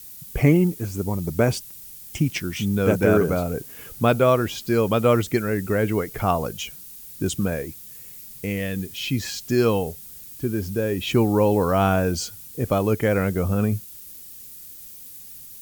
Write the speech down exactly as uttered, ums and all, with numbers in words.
pain is the, one of the best teachers no that doubt there is. About it. My daughter's still, my daughter's getting ready to graduate college this May, and she's still, to this day, she'll roll her eyes if I look at her and I go, honey,